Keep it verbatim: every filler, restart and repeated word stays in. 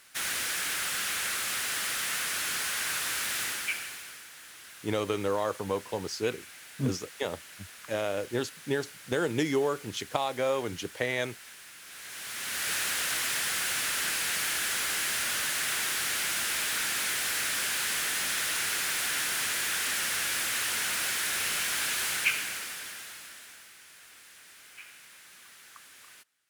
you know, than there are from Oklahoma City. Mm. You know, uh, there's, there's, they're in New York and Chicago and Japan.